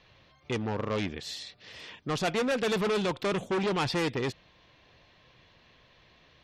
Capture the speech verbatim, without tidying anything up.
hemorroides. Nos atiende al teléfono el doctor Julio Maset.